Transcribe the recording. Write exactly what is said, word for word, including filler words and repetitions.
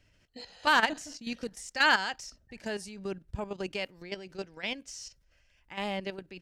But you could start because you would probably get really good rent and it would be